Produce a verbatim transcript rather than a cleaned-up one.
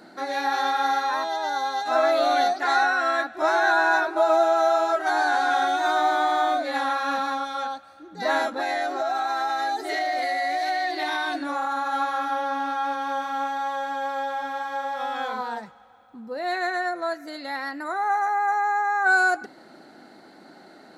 Было зелено.